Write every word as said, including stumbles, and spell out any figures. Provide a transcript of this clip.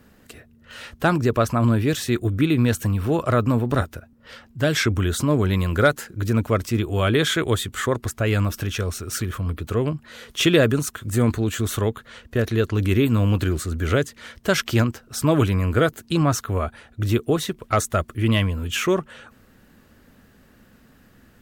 Там, где по основной версии убили вместо него родного брата. Дальше были снова Ленинград, где на квартире у Олеши Осип Шор постоянно встречался с Ильфом и Петровым, Челябинск, где он получил срок, пять лет лагерей, но умудрился сбежать, Ташкент, снова Ленинград и Москва, где Осип Остап Вениаминович Шор